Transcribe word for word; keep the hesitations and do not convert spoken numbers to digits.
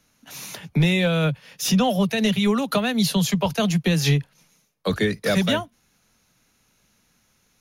Mais euh, sinon, Roten et Riolo, quand même, ils sont supporters du P S G. Ok. Et Très après bien.